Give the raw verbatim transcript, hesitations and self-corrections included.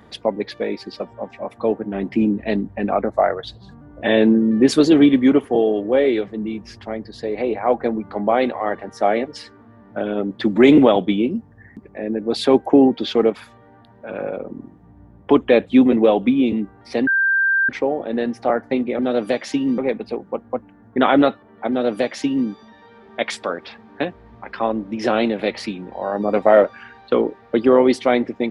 public spaces of, of, of COVID nineteen and, and other viruses. And this was a really beautiful way of indeed trying to say, hey, how can we combine art and science um, to bring well-being? And it was so cool to sort of um, put that human well-being central and then start thinking, I'm not a vaccine. Okay, but so what, what, you know, I'm not, I'm not a vaccine expert. Huh? I can't design a vaccine, or I'm not a virus. So, but you're always trying to think,